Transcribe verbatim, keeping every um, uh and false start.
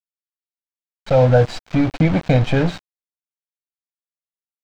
So that's two cubic inches.